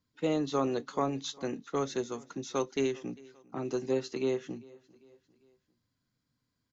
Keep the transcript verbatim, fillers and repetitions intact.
depends on the constant process of consultation and investigation.